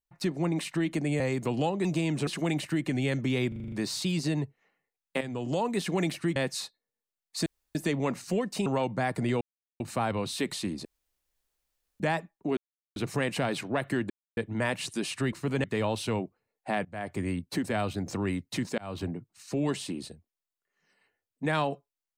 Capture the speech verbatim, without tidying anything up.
winning streak in the N B A, the longest games winning streak in the N B A this season, and the longest winning streak since they won fourteen in a row back in the oh five oh six season. That was a franchise record that matched the streak for the Nets they also had back in the two thousand three two thousand four season. Now,